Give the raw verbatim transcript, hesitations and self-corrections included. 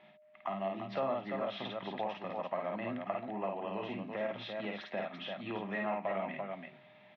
Analitza les diverses propostes de pagament a col·laboradors interns i externs i ordena el pagament.